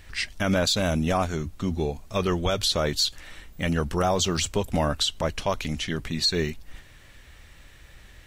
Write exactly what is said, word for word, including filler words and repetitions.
M S N, Yahoo, Google, other websites, and your browser's bookmarks by talking to your P C.